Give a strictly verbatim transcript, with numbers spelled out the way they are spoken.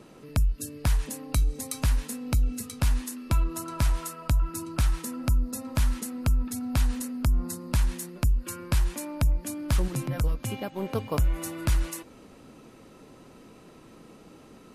comunidad óptica punto com